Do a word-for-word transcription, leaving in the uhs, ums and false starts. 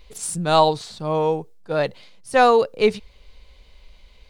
It smells so good. So if